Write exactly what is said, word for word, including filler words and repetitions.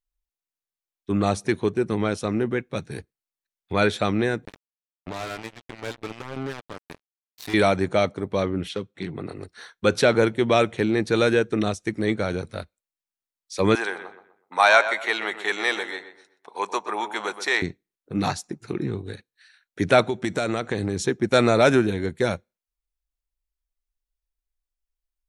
तुम नास्तिक होते तो हमारे सामने बैठ पाते, हमारे सामने आते, महारानी जी के महल वृंदावन में आ पाते। श्री राधिका कृपा बिन सब के मनन। बच्चा घर के बाहर खेलने चला जाए तो नास्तिक नहीं कहा जाता, समझ रहे ना? माया के खेल में खेलने लगे हो तो प्रभु के बच्चे ही, तो नास्तिक थोड़ी हो गए। पिता को पिता ना कहने से पिता नाराज हो जाएगा क्या?